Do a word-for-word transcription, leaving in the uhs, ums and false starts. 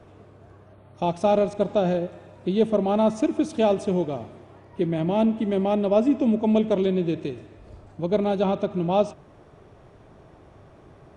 खाकसार अर्ज करता है कि ये फरमाना सिर्फ इस ख्याल से होगा कि मेहमान की मेहमान नवाजी तो मुकम्मल कर लेने देते, वगरना जहाँ तक नमाज